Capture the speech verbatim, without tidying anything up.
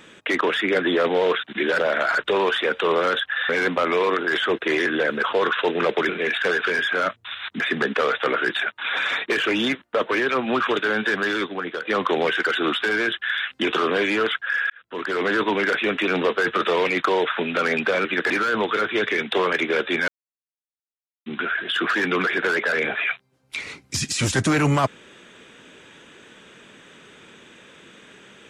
que consigan, digamos, llegar a, a todos y a todas, poner en valor eso que es la mejor fórmula política en esta defensa que se ha inventado hasta la fecha. Eso, y apoyaron muy fuertemente medios de comunicación, como es el caso de ustedes y otros medios, porque los medios de comunicación tienen un papel protagónico fundamental y hay una democracia que en toda América Latina sufriendo una cierta decadencia. Si, si usted tuviera un mapa